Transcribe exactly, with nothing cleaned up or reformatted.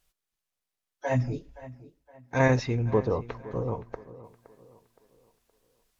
Eh, eh sì, un po' troppo, un po' troppo.